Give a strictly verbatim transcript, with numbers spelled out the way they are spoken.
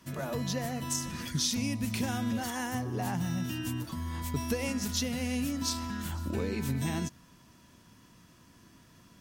projects, she'd become my life, but things have changed, waving hands.